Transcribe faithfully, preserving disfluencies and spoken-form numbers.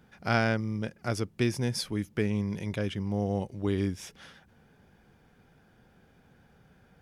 Um, as a business, we've been engaging more with